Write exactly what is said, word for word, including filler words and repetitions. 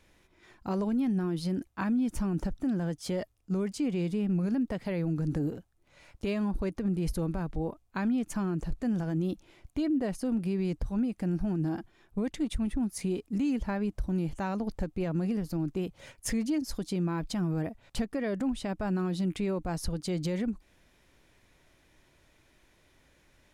Alonian Nanjin Amni Chang Tapton Lachi, Lorji Riri Mulim Takarayungandu. Deng Huitum di Sombabu, Amni Chang Tapton Lagani, Dim the Sum Givi Tomi Kanhona, Wutu Chung Chung Tsi, Li Lavi Tony Talo Tapia Magilzonde, Tsujin Soji Map Janwer, Chakara Dung Shapa Nanjin Trio Basoje Jerim.